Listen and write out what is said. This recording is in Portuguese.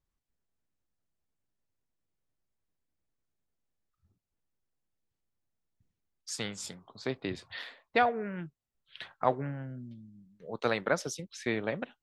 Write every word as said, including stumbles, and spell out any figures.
Sim, sim, com certeza. Tem algum, algum outra lembrança assim que você lembra?